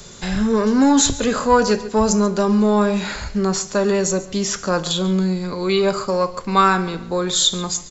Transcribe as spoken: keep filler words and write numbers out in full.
Муж приходит поздно домой, на столе записка от жены: уехала к маме, больше настроения